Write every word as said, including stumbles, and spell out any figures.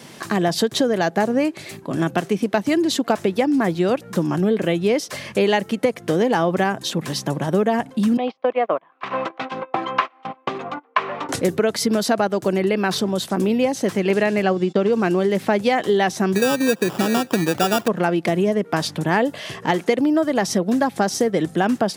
a las ocho de la tarde, con la participación de su capellán mayor, don Manuel Reyes, el arquitecto de la obra, su restauradora y una historiadora. El próximo sábado, con el lema Somos Familia, se celebra en el Auditorio Manuel de Falla la Asamblea Diocesana convocada por la Vicaría de Pastoral al término de la segunda fase del Plan Pastoral